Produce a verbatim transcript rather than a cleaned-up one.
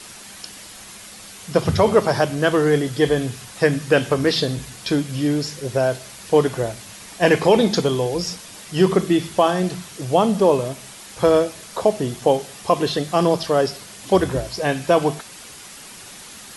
The photographer had never really given him them permission to use that photograph. And according to the laws, you could be fined one dollar per copy for publishing unauthorized photographs, and that would